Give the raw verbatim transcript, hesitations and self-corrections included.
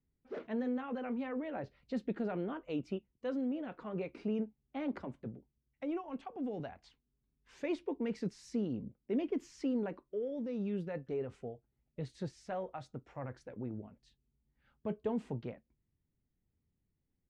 And then now that I'm here, I realize just because I'm not eighty doesn't mean I can't get clean and comfortable. And you know, on top of all that, Facebook makes it seem, they make it seem like all they use that data for is to sell us the products that we want. But don't forget,